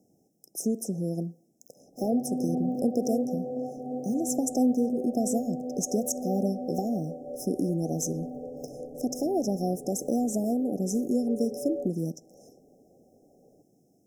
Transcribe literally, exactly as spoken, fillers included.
zuzuhören, Raum zu geben und bedenke, alles, was dein Gegenüber sagt, ist jetzt gerade wahr für ihn oder sie. Vertraue darauf, dass er sein oder sie ihren Weg finden wird.